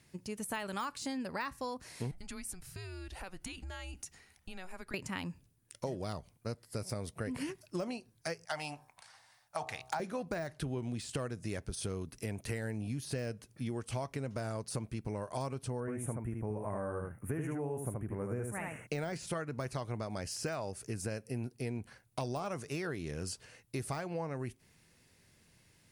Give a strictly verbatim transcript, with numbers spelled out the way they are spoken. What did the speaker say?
do the silent auction, the raffle, mm-hmm. enjoy some food, have a date night, you know, have a great time. Oh, wow. That that sounds great. Mm-hmm. Let me, I, I mean, okay. I go back to when we started the episode, and Taryn, you said you were talking about some people are auditory, some, some people are visual, some people are this. Right. And I started by talking about myself, is that in, in a lot of areas, if I want to re-